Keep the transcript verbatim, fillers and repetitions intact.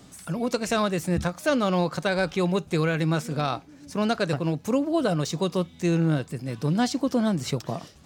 あの大竹さんはですね、たくさんのあの肩書きを持っておられますが、その中でこのプロボーダーの仕事っていうのはですね、どんな仕事なんでしょうか。